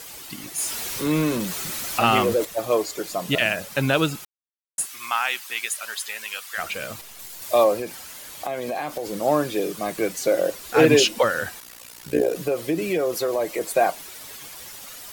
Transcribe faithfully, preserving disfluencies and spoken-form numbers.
Mm. Um, he was like the host or something. Yeah, and that was my biggest understanding of Groucho. Oh, it, I mean, apples and oranges, my good sir. I'm it sure. Is, the, the videos are like, it's that